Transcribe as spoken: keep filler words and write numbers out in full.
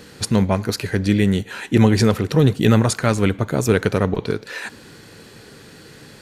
в основном банковских отделений и магазинов электроники, и нам рассказывали, показывали, как это работает.